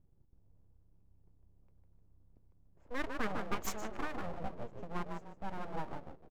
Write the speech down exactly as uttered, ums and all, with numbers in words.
Смартфон большого экрана две тысячи двадцать первого года.